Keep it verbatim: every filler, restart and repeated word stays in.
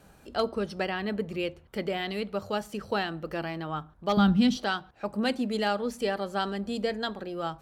ئەو کۆچبەرانە بدرێت کە دەیانەوێت بەخواستی خۆیان بگەڕێنەوە. بەڵام هێشتا حکوومەتی بیلاڕووسیا ڕەزامەندی دەرنەبڕیوە